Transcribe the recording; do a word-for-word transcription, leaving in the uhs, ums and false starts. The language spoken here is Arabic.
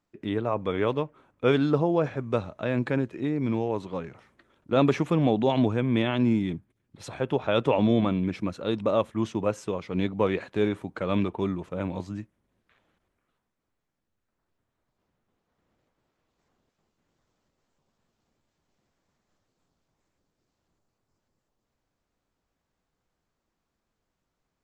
يلعب برياضة اللي هو يحبها ايا كانت ايه من وهو صغير. لا انا بشوف الموضوع مهم يعني لصحته وحياته عموما، مش مسألة بقى فلوسه بس وعشان يكبر يحترف والكلام ده كله، فاهم قصدي؟